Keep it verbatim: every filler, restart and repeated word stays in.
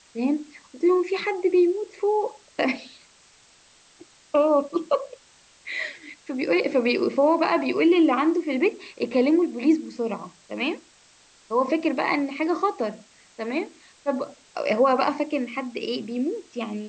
فاهم؟ قلت لهم في حد بيموت فوق. اه. فبيقول فبي... فهو بقى بيقول للي عنده في البيت يكلموا البوليس بسرعة. تمام. هو فاكر بقى ان حاجة خطر. تمام. طب هو بقى فاكر ان حد ايه بيموت يعني.